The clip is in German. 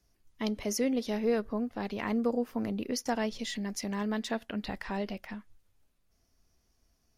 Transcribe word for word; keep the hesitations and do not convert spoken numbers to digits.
Ein persönlicher Höhepunkt war die Einberufung in die österreichische Nationalmannschaft unter Karl Decker.